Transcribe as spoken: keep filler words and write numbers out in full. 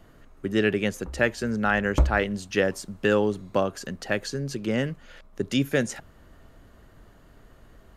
We did it against the Texans, Niners, Titans, Jets, Bills, Bucks, and Texans. Again, the defense